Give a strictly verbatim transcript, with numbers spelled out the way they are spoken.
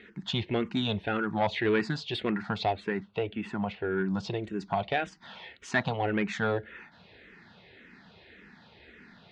Chief Monkey and founder of Wall Street Oasis. Just wanted to first off say thank you so much for listening to this podcast. Second, want to make sure